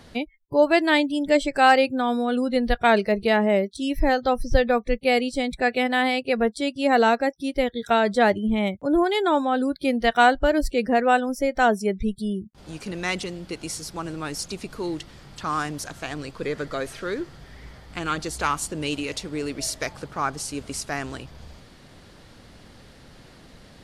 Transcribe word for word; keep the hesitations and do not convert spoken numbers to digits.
Covid nineteen का शिकार एक नौमौलूद इंतकाल कर गया है। Chief health officer doctor carry चेंच का कहना है कि बच्चे की हलाकत की तहकीकात जारी हैं। उन्होंने नौमौलूद के इंतकाल पर उसके घर वालों से ताज़ियत भी की। You can imagine that this is one of the most difficult times a family could ever go through, and I just ask the media to really respect the privacy of this family.